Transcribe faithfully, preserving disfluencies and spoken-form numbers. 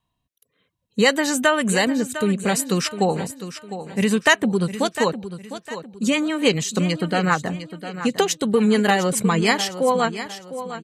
Я даже сдал экзамены в ту непростую школу. Результаты будут вот-вот. Я не уверен, что мне туда надо. Не то, чтобы мне нравилась моя школа,